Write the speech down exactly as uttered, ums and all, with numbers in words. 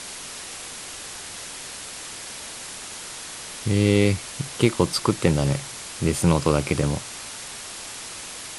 えー、結構作ってんだね。デスノートだけでも。